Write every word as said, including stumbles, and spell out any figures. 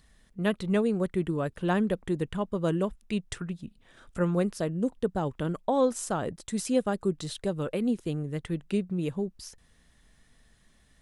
Not knowing what to do, I climbed up to the top of a lofty tree, from whence I looked about on all sides to see if I could discover anything that would give me hopes.